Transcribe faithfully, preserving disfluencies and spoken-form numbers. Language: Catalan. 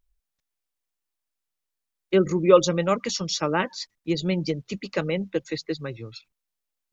Els rubiols a Menorca són salats i es mengen típicament per festes majors.